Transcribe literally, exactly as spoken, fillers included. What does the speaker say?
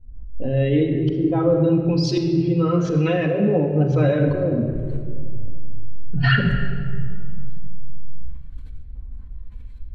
É, ele ficava dando conselho de finanças, né? Era bom nessa época.